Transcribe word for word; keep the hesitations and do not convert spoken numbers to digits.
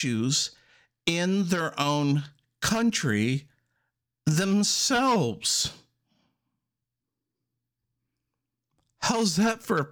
issues in their own country themselves. How's that for